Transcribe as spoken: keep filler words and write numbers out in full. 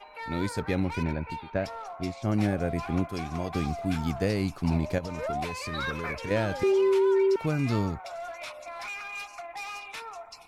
Noi sappiamo che nell'antichità il sogno era ritenuto il modo in cui gli dei comunicavano con gli esseri da loro creati. Quando